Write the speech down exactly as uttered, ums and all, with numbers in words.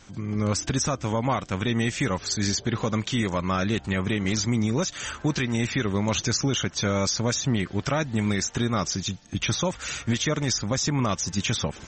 с тридцатого марта время эфиров в связи с переходом Киева на летнее время изменилось. Утренние эфиры вы можете слышать с восьми утра, дневные с тринадцати часов, вечерние с восемнадцати часов.